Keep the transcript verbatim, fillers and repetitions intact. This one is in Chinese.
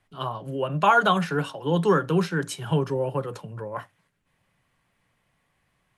啊，我们班儿当时好多对儿都是前后桌或者同桌。